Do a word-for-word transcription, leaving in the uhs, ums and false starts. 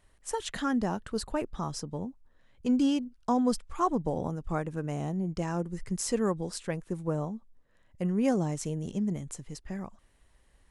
Such conduct was quite possible, indeed almost probable on the part of a man endowed with considerable strength of will, and realizing the imminence of his peril.